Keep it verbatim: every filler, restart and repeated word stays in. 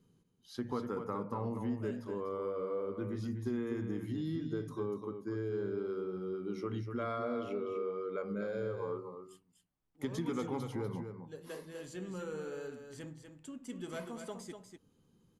C'est quoi, t'as, t'as, t'as envie d'être, euh, de visiter des villes, d'être côté euh, de jolies plages, euh, la mer euh, quel ouais, type de vacances tu aimes? la, la, la, j'aime, euh, j'aime, j'aime tout type de vacances tant que c'est